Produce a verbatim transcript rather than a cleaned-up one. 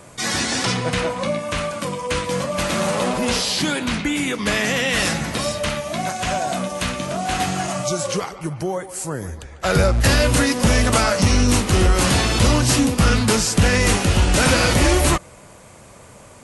He shouldn't be a man. Just drop your boyfriend. I love everything about you, girl. Don't you understand? I love you.